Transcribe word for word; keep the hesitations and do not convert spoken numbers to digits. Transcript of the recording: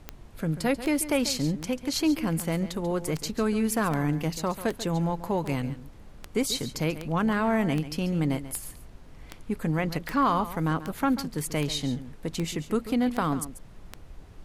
From Tokyo Station, take the Shinkansen towards Echigo-Yuzawa and get off at Jomo Kogen. This should take one hour and eighteen minutes. You can rent a car from out the front of the station, but you should book in advance.